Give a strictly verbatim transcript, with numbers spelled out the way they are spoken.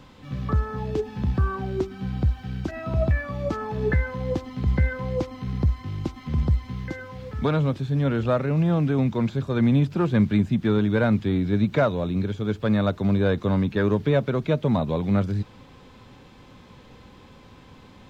Buenas noches, señores. La reunión de un Consejo de Ministros, en principio deliberante y dedicado al ingreso de España a la Comunidad Económica Europea, pero que ha tomado algunas decisiones